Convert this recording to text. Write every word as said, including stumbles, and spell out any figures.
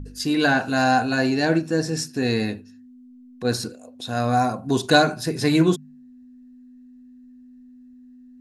Sí, la, la, la idea ahorita es este, pues, o sea, va- buscar, se- seguir buscando